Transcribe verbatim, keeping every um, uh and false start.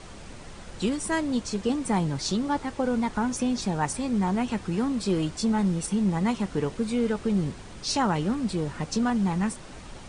じゅうさんにち現在の新型コロナ感染者はせんななひゃくよんじゅういちまんにせんななひゃくろくじゅうろくにん、死者はよんじゅうはちまんななせん